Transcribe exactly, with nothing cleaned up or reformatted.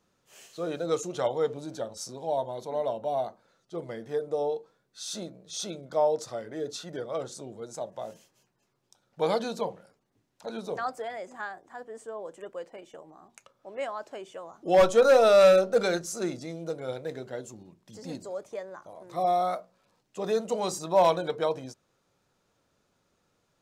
所以那个苏巧慧不是讲实话吗？说他老爸就每天都兴兴高采烈，七点二十五分上班。不，他就是这种人，他就是这种人。然后昨天也是他，他不是说我绝对不会退休吗？我没有要退休啊。我觉得那个是已经那个那个改组底定。就是昨天啦。啊，他昨天《中国时报》那个标题。